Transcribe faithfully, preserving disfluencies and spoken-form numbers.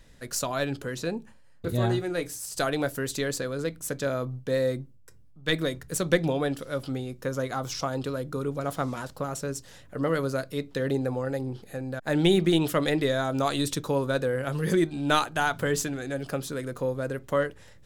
like saw it in person before yeah. even like starting my first year. So it was like such a big, big like it's a big moment of me because like I was trying to like go to one of my math classes. I remember it was at eight thirty in the morning, and uh, and me being from India, I'm not used to cold weather. I'm really not that person when it comes to like the cold weather part.